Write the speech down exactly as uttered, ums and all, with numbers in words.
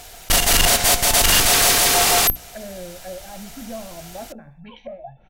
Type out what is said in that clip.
เออเอออันนี้คือยอมวาสนาไม่แคร์